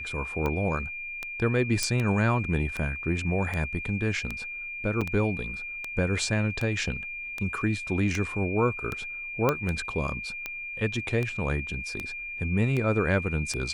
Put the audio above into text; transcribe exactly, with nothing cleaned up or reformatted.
or forlorn. There may be seen around many factories more happy conditions, better buildings, better sanitation, increased leisure for workers, workmen's clubs, educational agencies, and many other evidences